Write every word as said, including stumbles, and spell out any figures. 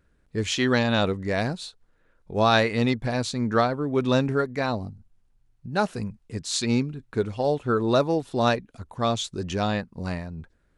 If she ran out of gas, why, any passing driver would lend her a gallon. Nothing, it seemed, could halt her level flight across the giant land.